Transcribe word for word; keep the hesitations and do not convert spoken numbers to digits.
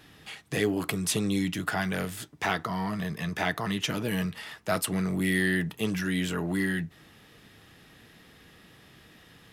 they will continue to kind of pack on and, and pack on each other. And that's when weird injuries or weird